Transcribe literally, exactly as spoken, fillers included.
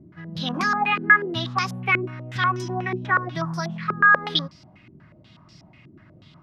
کنار هم نشستن، خندون و شاد و خوشحال.